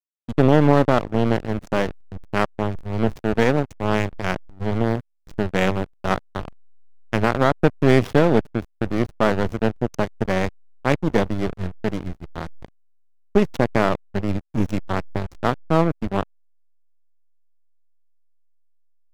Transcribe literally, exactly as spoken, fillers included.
You can learn more about Luna Insights and Southland Luna Surveillance Line at luna surveillance dot com. And that wraps up today's show, which was produced by Residential Tech Today, I P W, and Pretty Easy Podcast. Please check out pretty easy podcast dot com if you want